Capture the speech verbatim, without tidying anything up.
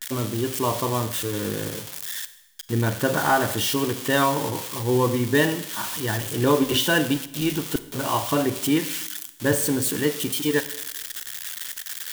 لما بيطلع طبعا في لمرتبة أعلى في الشغل بتاعه هو بيبان، يعني اللي هو بيشتغل بإيده بتبقى أقل كتير بس مسؤوليات كتيرة